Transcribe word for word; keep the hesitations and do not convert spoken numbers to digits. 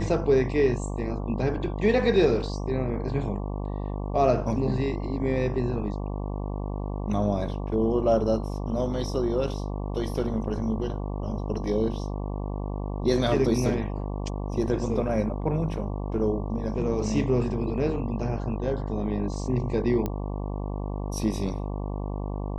esta puede que tenga más puntaje. Yo, yo diría que The Others es mejor. Ahora, okay. No sé si y me piensa lo mismo. Vamos a ver. Yo, la verdad, no me he visto The Others. Toy Story me parece muy buena. Vamos por The Others. Y es mejor Toy Story. siete punto nueve, no por mucho, pero mira. Pero sí, pero siete punto nueve es un puntaje bastante alto, también es significativo. Sí, sí.